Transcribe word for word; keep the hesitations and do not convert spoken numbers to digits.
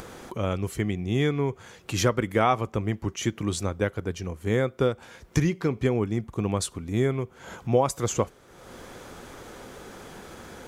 uh, no feminino, que já brigava também por títulos na década de noventa, tricampeão olímpico no masculino, mostra sua